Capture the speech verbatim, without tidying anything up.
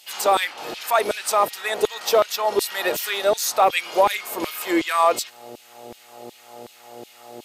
time. Five minutes after the interval, Church almost made it three nil, starting wide from a few yards.